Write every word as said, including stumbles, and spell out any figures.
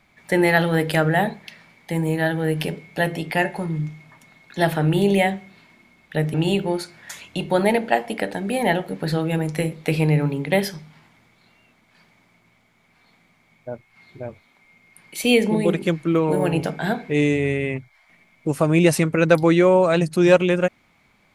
tener algo de qué hablar, tener algo de qué platicar con la familia, los amigos, y poner en práctica también algo que pues obviamente te genera un ingreso. Claro, claro. Sí, es Tú, muy, por muy ejemplo, bonito. Ajá. eh, ¿tu familia siempre te apoyó al estudiar letras?